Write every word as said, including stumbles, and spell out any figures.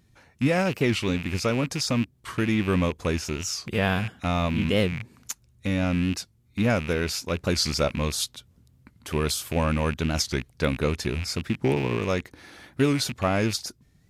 Yeah, occasionally, because I went to some pretty remote places. Yeah, um, you did. And yeah, there's like places that most tourists, foreign or domestic, don't go to. So people were like really surprised